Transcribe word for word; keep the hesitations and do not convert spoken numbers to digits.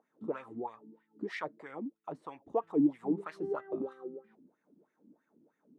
pour les rois, que chacun, à son propre niveau, fasse sa part.